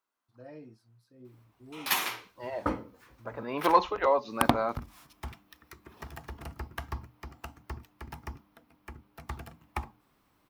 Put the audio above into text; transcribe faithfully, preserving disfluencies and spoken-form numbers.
dez, não sei, dois. É, tá que nem Velozes e Furiosos, né? Tá...